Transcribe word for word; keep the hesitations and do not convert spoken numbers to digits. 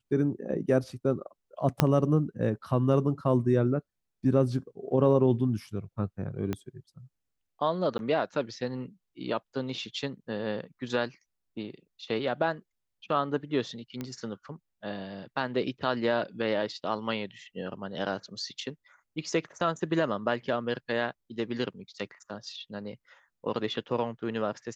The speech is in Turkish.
Türklerin e, gerçekten atalarının e, kanlarının kaldığı yerler birazcık oralar olduğunu düşünüyorum kanka, yani öyle söyleyeyim sana. Anladım. Ya tabii senin yaptığın iş için e, güzel bir şey. Ya ben şu anda biliyorsun ikinci sınıfım. E, ben de İtalya veya işte Almanya düşünüyorum hani Erasmus için. Yüksek lisansı bilemem. Belki Amerika'ya gidebilirim yüksek lisans için. Hani orada işte Toronto Üniversitesi